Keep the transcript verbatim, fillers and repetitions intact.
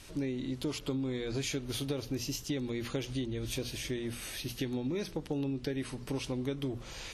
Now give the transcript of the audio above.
И то, что мы за счет государственной системы и вхождения, вот сейчас еще и в систему ОМС по полному тарифу в прошлом году